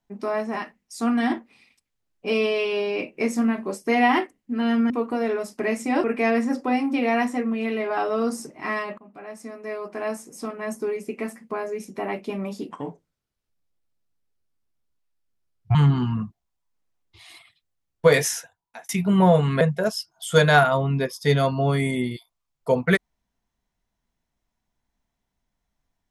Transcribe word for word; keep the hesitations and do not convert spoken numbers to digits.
en toda esa zona. Eh, es una costera, nada más un poco de los precios, porque a veces pueden llegar a ser muy elevados a comparación de otras zonas turísticas que puedas visitar aquí en México. Mm, pues, así como me cuentas, suena a un destino muy completo.